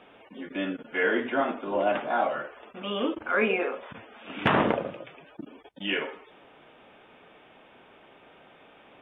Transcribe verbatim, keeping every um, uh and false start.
You've been very drunk for the last hour. Me or you? You.